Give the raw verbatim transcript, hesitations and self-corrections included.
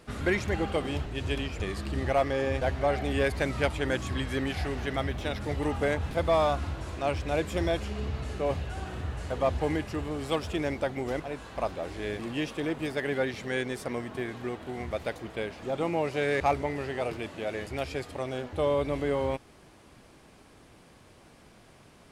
Byliśmy gotowi, wiedzieliśmy z kim gramy, jak ważny jest ten pierwszy mecz w Lidze Mistrzów, gdzie mamy ciężką grupę. Chyba nasz najlepszy mecz to chyba po meczu z Olsztynem, tak mówię, ale prawda, że jeszcze lepiej zagrywaliśmy, niesamowity w bloku, w ataku też. Wiadomo, że Halbong może grać lepiej, ale z naszej strony to no było